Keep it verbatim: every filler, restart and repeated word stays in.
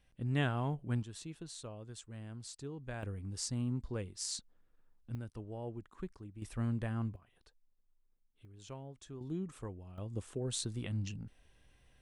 And now, when Josephus saw this ram still battering the same place, and that the wall would quickly be thrown down by it, he resolved to elude for a while the force of the engine.